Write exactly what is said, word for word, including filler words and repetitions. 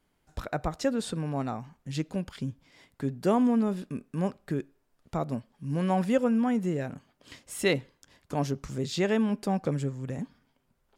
À partir de ce moment-là, j'ai compris que dans mon, mon, que, pardon, mon environnement idéal, c'est quand je pouvais gérer mon temps comme je voulais,